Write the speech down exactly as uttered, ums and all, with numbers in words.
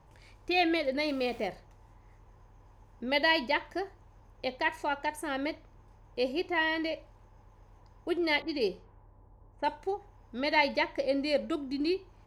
téeméer nay mètre médaille jàkk et quatre fois quatre cents mètres e hitande ujunnaje ɗiɗi sappo médaille jàkk e nder dogdi ndi